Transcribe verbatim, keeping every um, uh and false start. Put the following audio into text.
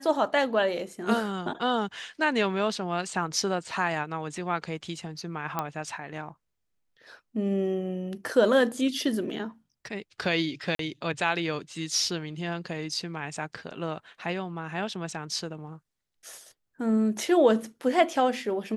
做好带过来也行。嗯嗯，那你有没有什么想吃的菜呀？那我计划可以提前去买好一下材料。嗯，可乐鸡翅怎么样？可以可以可以，我家里有鸡翅，明天可以去买一下可乐。还有吗？还有什么想吃的吗？嗯，其实我不太挑食，我什